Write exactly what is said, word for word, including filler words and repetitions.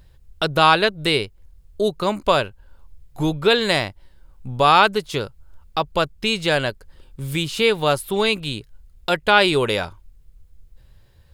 अदालत दे हुकम पर गूगल नै बाद इच आपत्तिजनक विशे-वस्तुएं गी हटाई ओड़ेआ।